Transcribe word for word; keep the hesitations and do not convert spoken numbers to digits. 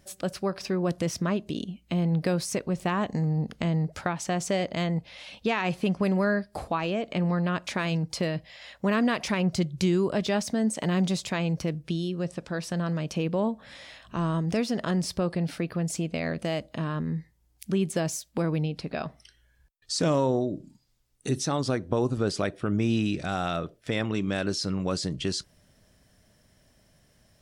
Let's work through what this might be and go sit with that and, and process it. And yeah, I think when we're quiet and we're not trying to, when I'm not trying to do adjustments and I'm just trying to be with the person on my table, um, there's an unspoken frequency there that um, leads us where we need to go. So it sounds like both of us, like for me, uh, family medicine wasn't just